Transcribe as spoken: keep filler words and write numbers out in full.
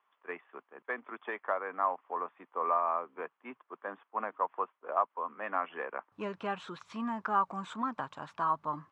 trei sute. Pentru cei care n-au folosit-o la gătit, putem spune că a fost apă menajeră. El chiar susține că a consumat această apă.